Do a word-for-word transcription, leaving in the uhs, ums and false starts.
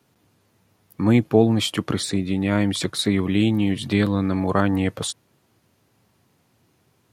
Мы полностью присоединяемся к заявлению, сделанному ранее послом.